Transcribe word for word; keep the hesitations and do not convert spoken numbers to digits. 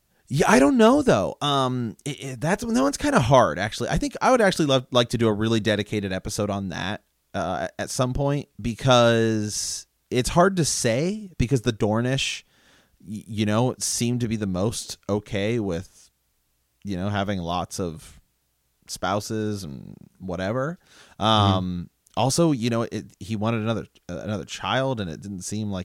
Yeah, I don't know though. Um, it, it, that's that one's kind of hard actually. I think I would actually love like to do a really dedicated episode on that uh, at some point, because it's hard to say, because the Dornish, you know, seem to be the most okay with, you know, having lots of spouses and whatever. Um, mm-hmm. Also, you know, it, he wanted another uh, another child, and it didn't seem like